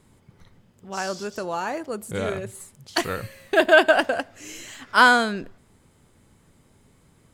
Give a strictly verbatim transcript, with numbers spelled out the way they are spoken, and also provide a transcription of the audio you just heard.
Wild with a Y? Let's do yeah, this. Sure. um,